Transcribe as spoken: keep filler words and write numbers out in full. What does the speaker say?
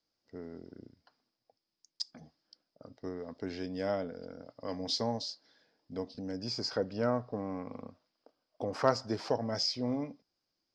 peu, un peu, un peu génial, euh, à mon sens. Donc il m'a dit, ce serait bien qu'on qu'on fasse des formations